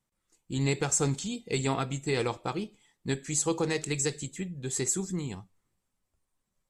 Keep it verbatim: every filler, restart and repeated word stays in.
Il n'est personne qui, ayant habité alors Paris, ne puisse reconnaître l'exactitude de ces souvenirs.